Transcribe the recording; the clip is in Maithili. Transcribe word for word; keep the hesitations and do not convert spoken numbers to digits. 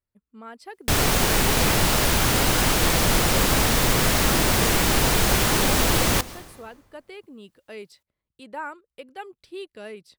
माछक स्वाद कतेक नीक अछि। ई दाम एकदम ठीक अछि।